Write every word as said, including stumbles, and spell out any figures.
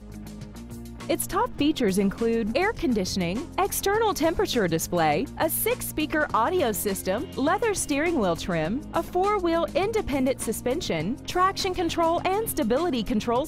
Its top features include air conditioning, external temperature display, a six-speaker audio system, leather steering wheel trim, a four-wheel independent suspension, traction control and stability control